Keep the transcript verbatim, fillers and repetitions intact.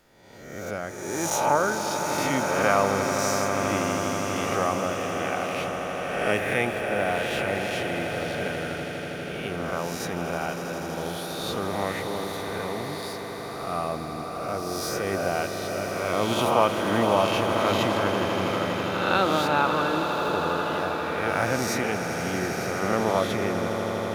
Exactly. It's hard to balance the drama and the action. I think that Shang-Chi does better in balancing that than most sort of martial arts films. Um, I will say that uh, I was just watching, rewatching Punching Burger. I love that one. Or, yeah, I haven't seen it in years. I remember watching it in